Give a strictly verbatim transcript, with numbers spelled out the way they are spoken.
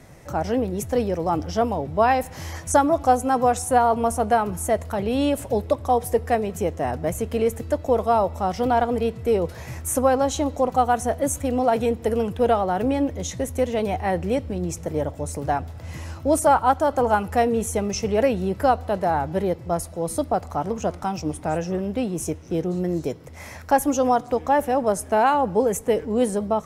Қаржы министрі Ерұлан Жамаубаев, Самұрық қазына басшысы Алмасадам Сәтқалиев, Ұлттық қауіпсіздік комитеті, бәсекелестікті қорғау, қаржы нарығын реттеу, сыбайлас жемқорлыққа қарсы іс-қимыл агенттігінің төрағалары мен ішкі істер және әділет министрлері қосылды. Осы аты аталған комиссия мүшелері екі аптада бір рет бас қосып, атқарылып жатқан жұмыстары жөнінде есеп беру міндет. Қасым-Жомарт Тоқаев әу баста бұл істі өзі бақылады.